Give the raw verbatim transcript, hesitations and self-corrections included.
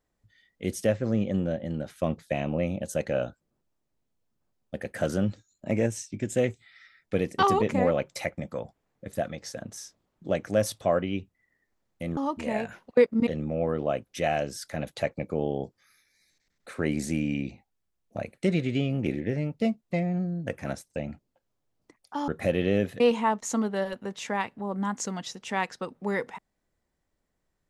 It's definitely in the in the funk family. It's like a like a cousin, I guess you could say, but it's it's a Oh, bit more okay. like technical, if that makes sense. Like less party and Oh, okay. yeah, Wait, ma- and more like jazz kind of technical, crazy, like ding ding ding ding ding that kind of thing. oh, Repetitive. they have some of the the track, well, not so much the tracks, but where it